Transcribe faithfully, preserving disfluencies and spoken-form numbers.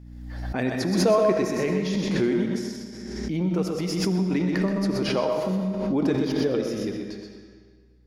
Eine Zusage des englischen Königs, ihm das Bistum Lincoln zu verschaffen, wurde nicht realisiert.